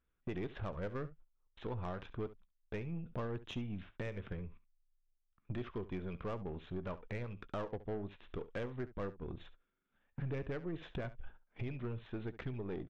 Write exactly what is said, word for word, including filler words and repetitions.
It is, however, so hard to attain or achieve anything. Difficulties and troubles without end are opposed to every purpose, and at every step hindrances accumulate,